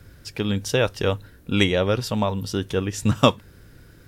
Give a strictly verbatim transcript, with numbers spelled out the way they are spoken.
skulle inte säga att jag lever som all musik jag lyssnar på.